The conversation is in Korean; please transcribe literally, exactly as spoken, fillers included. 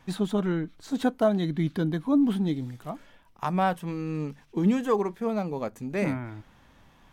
이 소설을 쓰셨다는 얘기도 있던데 그건 무슨 얘기입니까? 아마 좀 은유적으로 표현한 것 같은데 음.